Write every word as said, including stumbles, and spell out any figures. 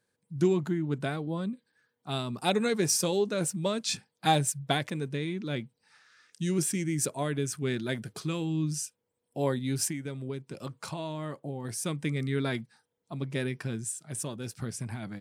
do agree with that one. Um, I don't know if it sold as much as back in the day. Like, you would see these artists with like the clothes, or you see them with a car or something, and you're like, I'm gonna get it because I saw this person have it.